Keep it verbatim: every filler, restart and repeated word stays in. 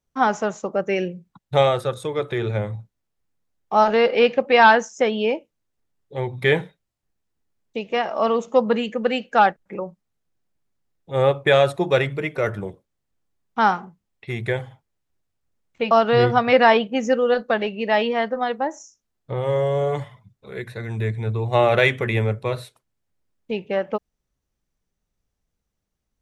हाँ, सरसों का तेल। हाँ, सरसों का तेल है। और एक प्याज चाहिए। ओके। ठीक है, और उसको बारीक बारीक काट लो। अ, प्याज को बारीक बारीक काट लूं? हाँ। ठीक है। ठीक, और हम्म। हमें राई की जरूरत पड़ेगी। राई है तुम्हारे पास? अ, एक सेकंड देखने दो। हाँ, राई पड़ी है मेरे पास। ठीक है, तो